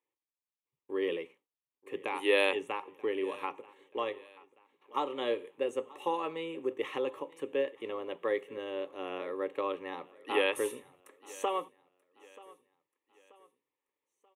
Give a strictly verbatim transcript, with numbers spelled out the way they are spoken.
Really? Could that? Yeah. Is that really what happened? Like, I don't know. There's a part of me with the helicopter bit. You know, when they're breaking the uh, Red Guardian out of yes. prison. Some of